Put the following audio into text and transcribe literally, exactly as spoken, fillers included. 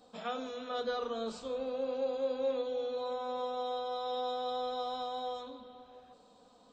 محمد رسول